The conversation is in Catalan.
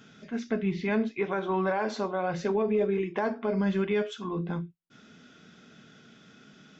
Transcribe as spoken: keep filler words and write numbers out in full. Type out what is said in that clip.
aquestes peticions i resoldrà sobre la seua viabilitat per majoria absoluta.